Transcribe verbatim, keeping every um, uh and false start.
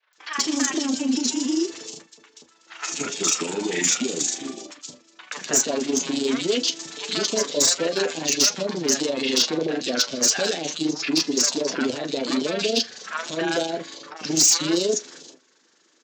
تجربیات یک آثار ارزشمند مورد ارزش رو در سال‌های اخیر فروش بسیار خوبی هم در ایران داشت هم در روسیه